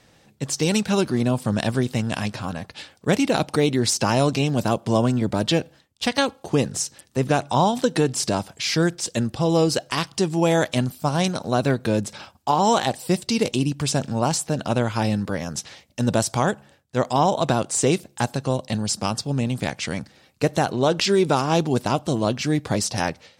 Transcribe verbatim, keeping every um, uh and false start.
It's Danny Pellegrino from Everything Iconic. Ready to upgrade your style game without blowing your budget? Check out Quince. They've got all the good stuff, shirts and polos, activewear and fine leather goods, all at fifty to eighty percent less than other high-end brands. And the best part? They're all about safe, ethical and responsible manufacturing. Get that luxury vibe without the luxury price tag.